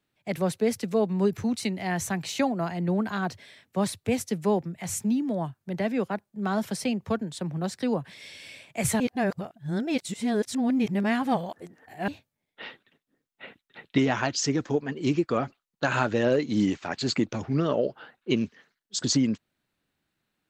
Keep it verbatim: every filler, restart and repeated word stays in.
At vores bedste våben mod Putin er sanktioner af nogen art. Vores bedste våben er snigmord, men der er vi jo ret meget for sent på den, som hun også skriver. Altså, det er jeg helt sikker på, at man ikke gør. Der har været i faktisk et par hundrede år en, skal sige, en